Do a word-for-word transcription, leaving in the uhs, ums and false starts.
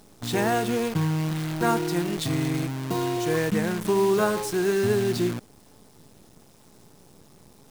结局那天起，却颠覆了自己。